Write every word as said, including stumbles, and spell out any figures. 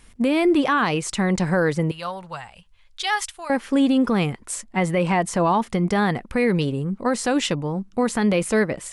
Then the eyes turned to hers in the old way, just for a fleeting glance, as they had so often done at prayer meeting or sociable or Sunday service.